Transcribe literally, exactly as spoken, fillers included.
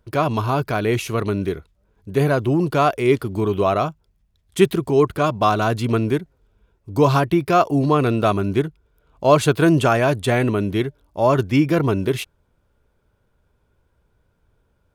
کا مہاکالیشور مندر، دہرادون کا ایک گرودوارا، چترکوٹ کا بالاجی مندر، گوہاٹی کا اُمانندا مندر اور شترنجایا جین مندر اور دیگر مندر۔